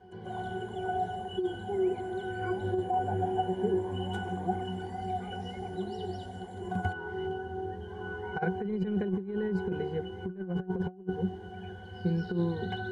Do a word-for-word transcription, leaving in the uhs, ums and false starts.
আরেকটা জিনিস আমি কালকে রিয়েলাইজ করলি যে ফুলের ভাষায় কথা বলবো কিন্তু